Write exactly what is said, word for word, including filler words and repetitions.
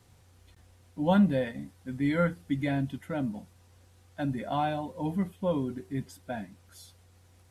One day the earth began to tremble, and the Isle overflowed its banks.